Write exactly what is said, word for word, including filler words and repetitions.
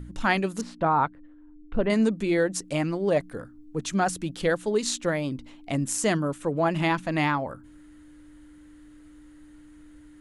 pint of the stock, put in the beards and the liquor, which must be carefully strained, and simmer for one half an hour.